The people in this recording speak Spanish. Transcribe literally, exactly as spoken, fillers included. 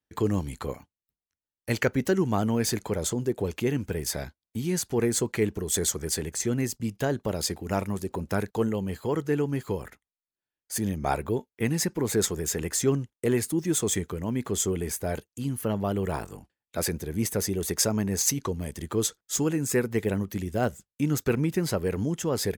Económico. El capital humano es el corazón de cualquier empresa, y es por eso que el proceso de selección es vital para asegurarnos de contar con lo mejor de lo mejor. Sin embargo, en ese proceso de selección, el estudio socioeconómico suele estar infravalorado. Las entrevistas y los exámenes psicométricos suelen ser de gran utilidad y nos permiten saber mucho acerca